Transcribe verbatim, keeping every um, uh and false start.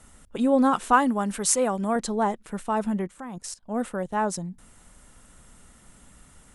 But you will not find one for sale nor to let for five hundred francs, or for a thousand.